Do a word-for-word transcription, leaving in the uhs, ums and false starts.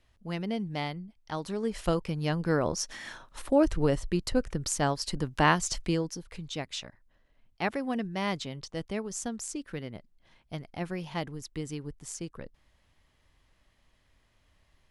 Women and men, elderly folk and young girls, forthwith betook themselves to the vast fields of conjecture. Everyone imagined that there was some secret in it, and every head was busy with the secret.